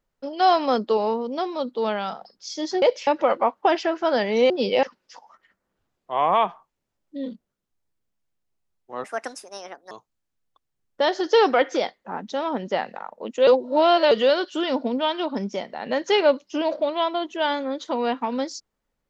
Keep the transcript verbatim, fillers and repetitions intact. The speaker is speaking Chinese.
那么多那么多人，其实别铁本儿吧，换身份的人你这，啊，嗯，我是说争取那个什么的。但是这个本儿简单，真的很简单。我觉得我我觉得竹影红妆就很简单，但这个竹影红妆都居然能成为豪门